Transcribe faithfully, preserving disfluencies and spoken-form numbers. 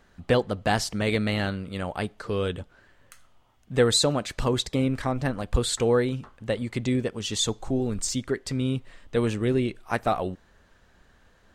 built the best Mega Man, you know, I could. There was so much post-game content, like post-story, that you could do that was just so cool and secret to me. There was really, I thought, a